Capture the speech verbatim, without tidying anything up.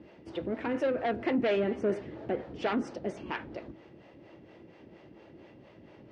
different kinds of, of conveyances, but just as hectic.